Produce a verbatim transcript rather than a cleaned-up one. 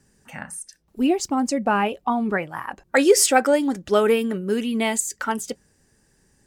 Cast. We are sponsored by Ombre Lab. Are you struggling with bloating, moodiness, constipation?